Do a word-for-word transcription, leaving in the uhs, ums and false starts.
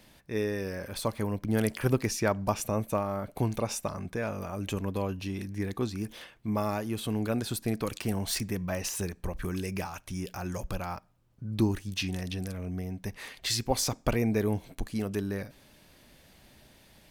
E so che è un'opinione, credo che sia abbastanza contrastante al, al giorno d'oggi dire così, ma io sono un grande sostenitore che non si debba essere proprio legati all'opera d'origine generalmente, ci si possa prendere un pochino delle